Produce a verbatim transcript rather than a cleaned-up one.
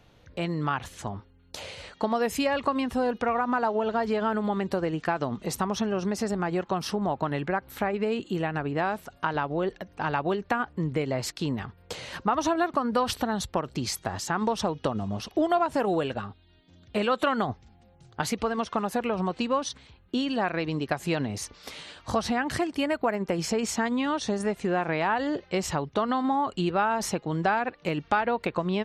en marzo. Como decía al comienzo del programa, la huelga llega en un momento delicado. Estamos en los meses de mayor consumo, con el Black Friday y la Navidad a la, vuel- a la vuelta de la esquina. Vamos a hablar con dos transportistas, ambos autónomos. Uno va a hacer huelga, el otro no. Así podemos conocer los motivos y las reivindicaciones. José Ángel tiene cuarenta y seis años, es de Ciudad Real, es autónomo y va a secundar el paro que comienza